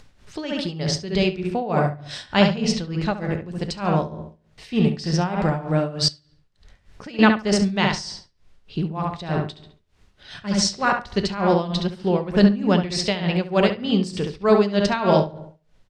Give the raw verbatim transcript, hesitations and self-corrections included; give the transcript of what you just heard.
flakiness the day before. I hastily covered it with the towel. Phoenix's eyebrow rose. Clean up this mess. He walked out. I slapped the towel onto the floor with a new understanding of what it means to throw in the towel.